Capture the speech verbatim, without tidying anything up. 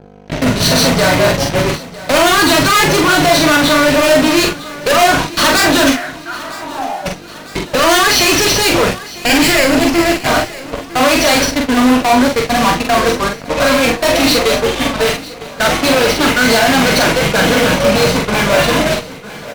জায়গা আছে এবং যত তীব্রতা সে মানুষ আমরা বলে দিবি এবং থাকার জন্য এবং আমরা সেই চেষ্টাই করি মানুষের এমনিতে সবাই চাইছে যে তৃণমূল কংগ্রেস এখানে মাটি কামড়ে করে আমরা এক্সাক্টলি সেটাই করতে প্রার্থী রয়েছে আপনারা জানেন আমরা চারটে প্রার্থী দিয়েছি পুনর্বাচনে